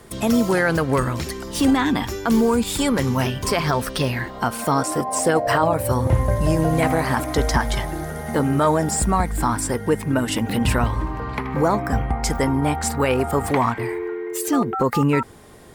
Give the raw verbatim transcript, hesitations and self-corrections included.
Anywhere in the world, Humana, a more human way to healthcare. A faucet so powerful, you never have to touch it. The Moen Smart Faucet with motion control. Welcome to the next wave of water. Still booking your...